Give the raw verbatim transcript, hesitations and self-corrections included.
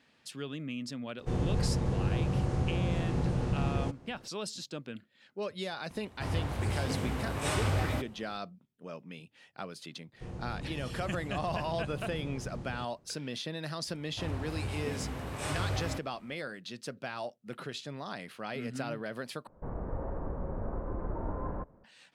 It's really means and what it looks like. And um, yeah, so let's just jump in. Well, yeah, I think I think because we kind of did a pretty good job. Well, me, I was teaching, uh, you know, covering all, all the things about submission and how submission really is not just about marriage. It's about the Christian life, right? Mm-hmm. It's out of reverence for